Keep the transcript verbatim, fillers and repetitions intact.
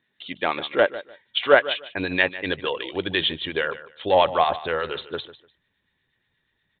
keep down the stretch, stretch, and the Nets' inability, with addition to their flawed roster, their, their